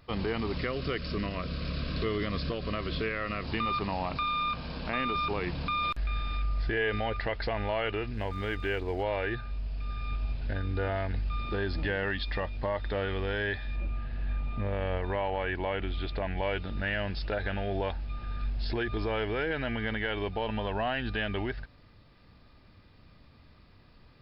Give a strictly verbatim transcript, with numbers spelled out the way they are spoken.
Down to the Caltex tonight, where we're going to stop and have a shower and have dinner tonight, and a sleep. So yeah, my truck's unloaded and I've moved out of the way, and um, there's Gary's truck parked over there. The railway loader's just unloading it now and stacking all the sleepers over there, and then we're going to go to the bottom of the range down to Withcombe.